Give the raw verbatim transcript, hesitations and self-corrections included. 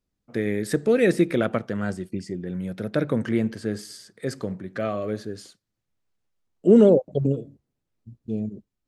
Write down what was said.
Te- se podría decir que la parte más difícil del mío, tratar con clientes es, es complicado a veces. Uno, como-